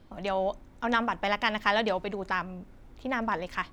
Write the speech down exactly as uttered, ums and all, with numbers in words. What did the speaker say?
เดี๋ยวเอานามบัตรไปแล้วกันนะคะแล้วเดี๋ยวไปดูตามที่นามบัตรเลยค่ะ